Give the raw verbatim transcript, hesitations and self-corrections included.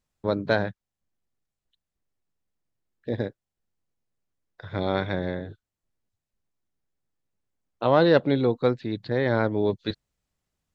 बनता है। हाँ है। हमारी अपनी लोकल सीट है यहाँ, वो